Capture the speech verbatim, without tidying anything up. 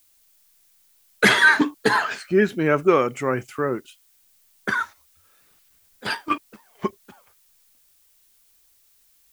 Excuse me, I've got a dry throat.